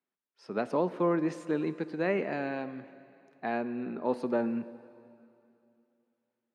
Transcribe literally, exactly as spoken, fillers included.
So that's all for this little input today, um, and also then